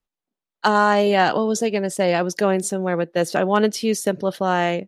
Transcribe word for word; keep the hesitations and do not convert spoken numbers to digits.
I, uh, what was I gonna say? I was going somewhere with this. I wanted to simplify